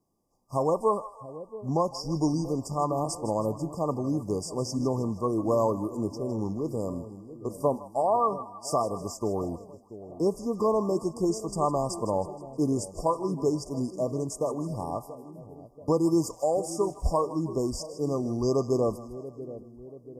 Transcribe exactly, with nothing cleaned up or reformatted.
However, However much you believe in Tom Aspinall, and I do kind of believe this, unless you know him very well, you're in the training room with him, but from our side of the story, if you're going to make a case for Tom Aspinall, it is partly based in the evidence that we have, but it is also partly based in a little bit of